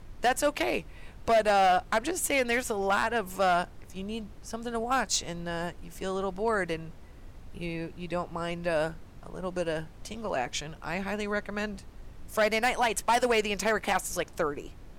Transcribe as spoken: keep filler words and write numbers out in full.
that's okay. But uh, I'm just saying there's a lot of, uh, if you need something to watch and uh, you feel a little bored and you you don't mind uh, a little bit of tingle action, I highly recommend Friday Night Lights. By the way, the entire cast is like thirty.